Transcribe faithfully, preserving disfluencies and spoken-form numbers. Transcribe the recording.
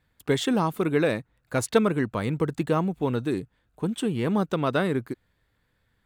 Special ஆஃபர்கள கஸ்டமர்கள் பயன்படுத்திக்காம போனது கொஞ்சம் ஏமாத்தமா தான் இருக்கு.